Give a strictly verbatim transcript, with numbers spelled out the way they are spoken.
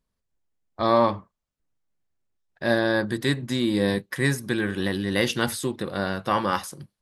اه. آه، بتدي آه، كريسب لل- للعيش نفسه، بتبقى طعمه احسن.